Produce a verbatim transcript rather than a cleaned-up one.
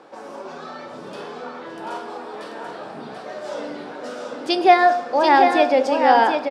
今天我想借着这个。